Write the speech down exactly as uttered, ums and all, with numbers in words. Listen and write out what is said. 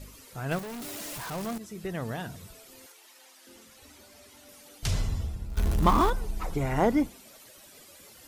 Finally? How long has he been around? Mom? Dad?